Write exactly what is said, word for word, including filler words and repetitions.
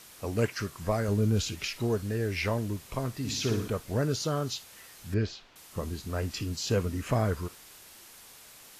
Electric violinist extraordinaire Jean-Luc Ponty served up Renaissance, this from his nineteen seventy-five